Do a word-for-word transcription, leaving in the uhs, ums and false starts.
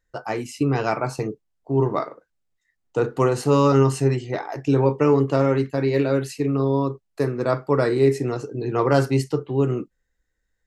ahí sí me agarras en curva, güey. Entonces, por eso, no sé, dije, "Ay, le voy a preguntar ahorita a Ariel a ver si él no tendrá por ahí, si no, si no habrás visto tú en,